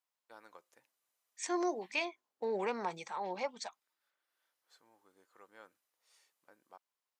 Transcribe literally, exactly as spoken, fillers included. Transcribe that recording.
하는 거 어때? 스무고개? 오, 오랜만이다. 어, 해보자. 스무고개 그러면 만, 마,